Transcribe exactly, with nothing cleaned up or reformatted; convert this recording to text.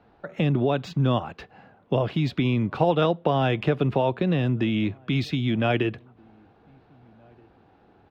and what's not. Well, he's being called out by Kevin Falcon and the B C United